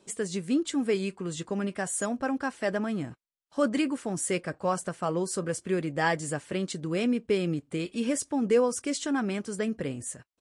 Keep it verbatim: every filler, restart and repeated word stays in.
de vinte e um veículos de comunicação para um café da manhã. Rodrigo Fonseca Costa falou sobre as prioridades à frente do M P M T e respondeu aos questionamentos da imprensa.